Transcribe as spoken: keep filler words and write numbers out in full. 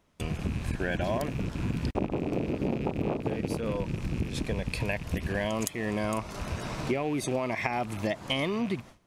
thread on. Okay, so I'm just gonna connect the ground here now. You always want to have the end